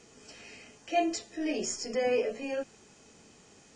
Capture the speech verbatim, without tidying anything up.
Kent Police today appealed